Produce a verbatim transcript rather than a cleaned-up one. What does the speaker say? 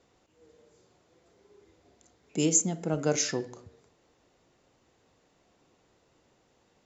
песня про горшок